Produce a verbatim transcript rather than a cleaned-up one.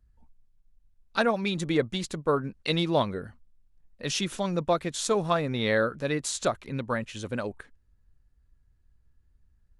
I don't mean to be a beast of burden any longer," and she flung the bucket so high in the air that it stuck in the branches of an oak.